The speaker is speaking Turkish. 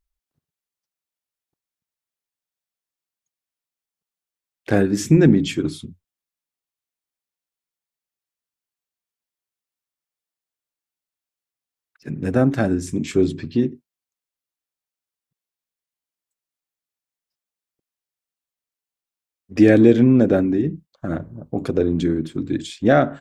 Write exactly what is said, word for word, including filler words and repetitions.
Telvisini de mi içiyorsun? Ya neden telvisini içiyoruz peki? Diğerlerinin neden değil? Ha, o kadar ince öğütüldüğü için. Ya